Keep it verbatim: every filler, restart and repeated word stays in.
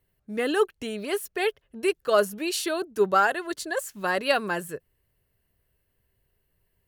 مےٚ لوٚگ T V یس پیٹھ "دی کاسبی شو" دوبارٕ وٕچھنس واریاہ مزٕ۔